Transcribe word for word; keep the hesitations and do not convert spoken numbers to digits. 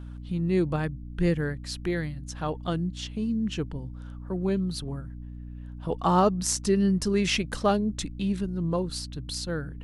He knew by bitter experience how unchangeable her whims were, how obstinately she clung to even the most absurd.